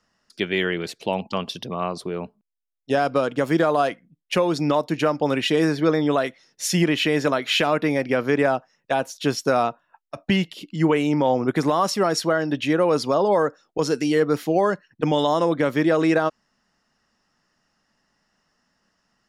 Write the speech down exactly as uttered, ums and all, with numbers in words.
Gaviri was plonked onto Damar's wheel. Yeah, but Gaviria like chose not to jump on Richez's wheel, and you like see Richez like shouting at Gaviria. That's just a, a peak U A E moment. Because last year, I swear, in the Giro as well, or was it the year before, the Milano Gaviria lead out